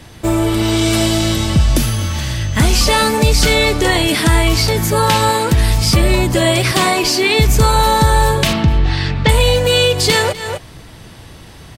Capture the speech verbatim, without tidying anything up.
爱上你是对还是错？是对还是错？